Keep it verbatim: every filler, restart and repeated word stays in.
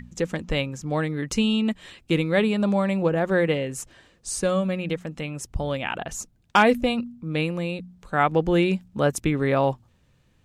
different things, morning routine, getting ready in the morning, whatever it is. So many different things pulling at us. I think mainly, probably, let's be real,